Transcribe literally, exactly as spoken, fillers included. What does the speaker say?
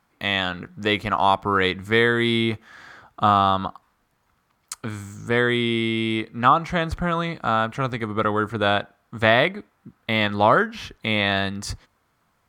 and they can operate very, um, very non-transparently. Uh, I'm trying to think of a better word for that. Vague and large, and